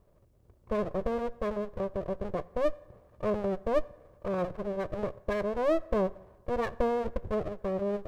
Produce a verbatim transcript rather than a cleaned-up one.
So I don't know if that means there's an open breakfast on Wednesday, um, coming up next Saturday. So get out there and support your families